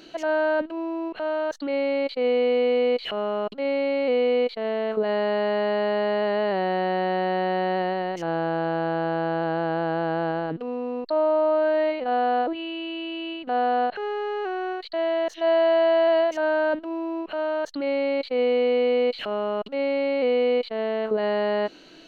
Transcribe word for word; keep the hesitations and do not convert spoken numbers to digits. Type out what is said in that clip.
Jangan hast mich, ich hab mich erlesen. Du treue Liebe, höchstes Leben, du hast mich, ich hab mich erlesen.